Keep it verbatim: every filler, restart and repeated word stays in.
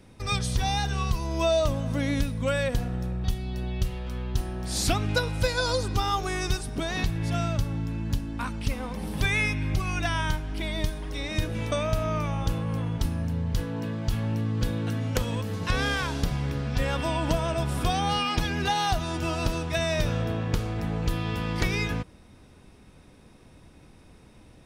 The shadow of regret. Something feels wrong with this picture. I can't fake what I can't give her. I know I never wanna fall in love again.